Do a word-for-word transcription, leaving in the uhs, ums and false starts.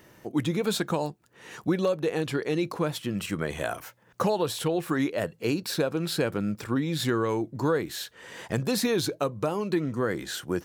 Would you give us a call? We'd love to answer any questions you may have. Call us toll-free at eight seven seven, three zero, GRACE. And this is Abounding Grace with